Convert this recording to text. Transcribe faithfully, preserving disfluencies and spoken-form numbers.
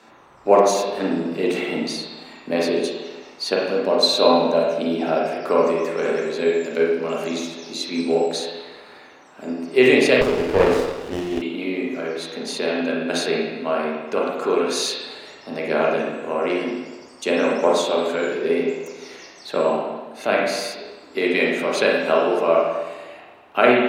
words in Adrian's message simply bird song that he had recorded where he was out about one of his, his wee walks. And Adrian said it because he knew I was concerned in missing my dawn chorus in the garden or even general bird song throughout the day. So thanks Adrian for sending that over. I